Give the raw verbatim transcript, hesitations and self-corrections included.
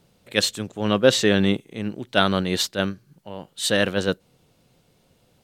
kezdtünk volna beszélni, én utána néztem a szervezet